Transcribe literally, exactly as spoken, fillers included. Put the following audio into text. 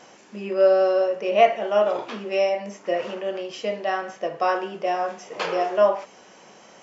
we were they had a lot of events the Indonesian dance the Bali dance and there are a lot of